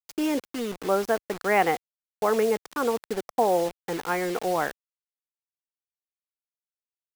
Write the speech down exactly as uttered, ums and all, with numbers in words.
T N T blows up the granite, forming a tunnel to the coal and iron ore.